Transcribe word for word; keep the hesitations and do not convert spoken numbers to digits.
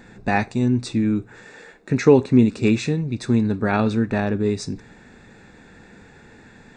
backend to control communication between the browser, database, and